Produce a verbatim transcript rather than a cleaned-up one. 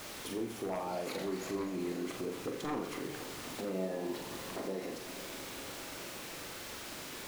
We fly every three years with pictometry, and they have